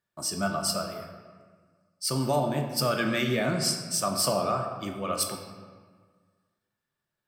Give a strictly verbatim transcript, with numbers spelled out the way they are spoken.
fanns i Mellansverige. Som vanligt så är det mig Jens samt Sara i våra spår.